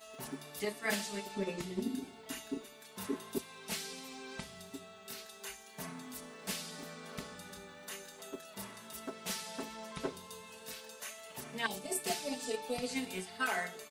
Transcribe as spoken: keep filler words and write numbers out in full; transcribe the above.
differential equation. Now, this differential equation is hard